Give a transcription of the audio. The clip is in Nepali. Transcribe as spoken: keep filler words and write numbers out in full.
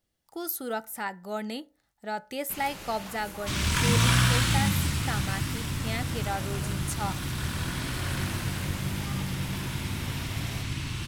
को सुरक्षा गर्ने र त्यसलाई कब्जा गर्ने टोली एउटा सिक्कामाथि फ्याँकेर रोजिन्छ।